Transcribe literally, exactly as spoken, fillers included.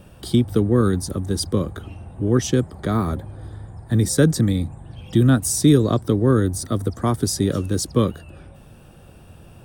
Keep the words of this book. Worship God. And he said to me, Do not seal up the words of the prophecy of this book,